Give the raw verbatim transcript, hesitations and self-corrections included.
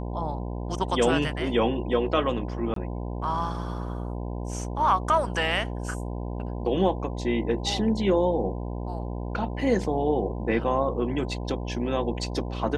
어, 무조건 줘야 영, 되네. 영, 영 달러는 불가능해. 아, 아, 아까운데. 너무 아깝지. 야, 어, 심지어 어, 카페에서 내가 음료 직접 주문하고 직접 받을